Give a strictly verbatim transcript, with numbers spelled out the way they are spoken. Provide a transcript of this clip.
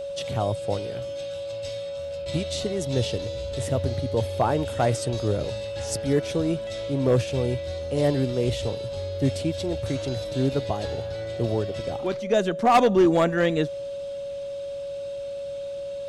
California. Beach City's mission is helping people find Christ and grow spiritually, emotionally, and relationally through teaching and preaching through the Bible, the Word of God. What you guys are probably wondering is,